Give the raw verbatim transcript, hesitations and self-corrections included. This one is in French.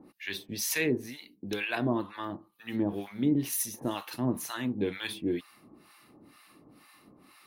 Je suis saisi de l'amendement numéro mille six cent trente-cinq de Monsieur Y.